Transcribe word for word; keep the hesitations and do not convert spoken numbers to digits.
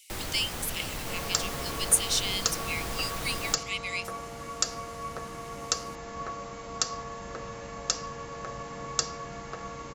things. I have a package of open sessions where you bring your primary.